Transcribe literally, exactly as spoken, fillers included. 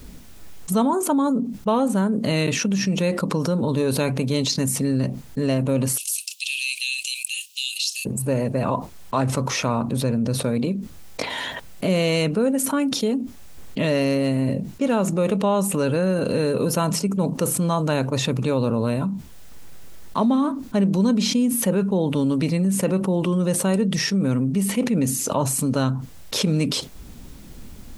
Zaman zaman bazen e, şu düşünceye kapıldığım oluyor, özellikle genç nesille böyle sık sık bir araya geldiğimde, işte Z ve A- Alfa kuşağı üzerinde söyleyeyim. E, böyle sanki e, biraz böyle bazıları e, özentilik noktasından da yaklaşabiliyorlar olaya. Ama hani buna bir şeyin sebep olduğunu, birinin sebep olduğunu vesaire düşünmüyorum. Biz hepimiz aslında kimlik